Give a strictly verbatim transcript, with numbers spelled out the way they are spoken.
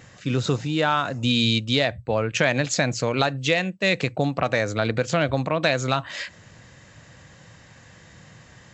filosofia di, di Apple, cioè nel senso la gente che compra Tesla, le persone che comprano Tesla